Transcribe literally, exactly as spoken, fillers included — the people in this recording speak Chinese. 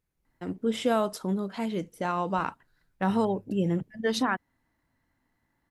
嗯不需要从头开始教吧，然后也能跟得上。